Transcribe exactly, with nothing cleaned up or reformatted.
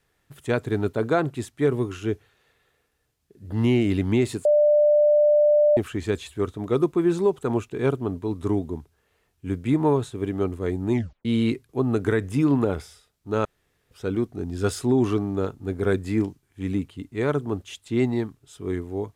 В театре на Таганке с первых же дней или месяцев в шестьдесят четвёртом году повезло, потому что Эрдман был другом любимого со времен войны, и он наградил нас, на абсолютно незаслуженно наградил великий Эрдман чтением своего